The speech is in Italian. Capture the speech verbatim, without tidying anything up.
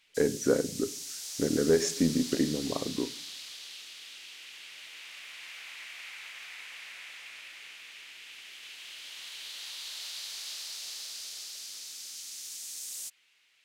e Zed nelle vesti di primo mago.